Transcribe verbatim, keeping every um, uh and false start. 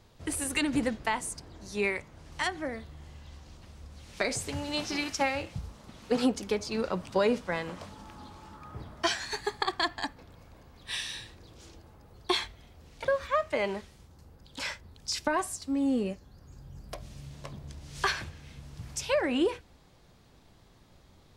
This is gonna be the best year ever. First thing we need to do, Terry, we need to get you a boyfriend. It'll happen. Trust me. Uh, Terry.